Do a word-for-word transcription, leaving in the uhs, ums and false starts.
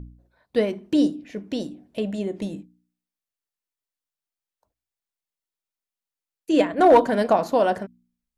对，B 是 B，A B 的 B。D 啊，那我可能搞错了，可能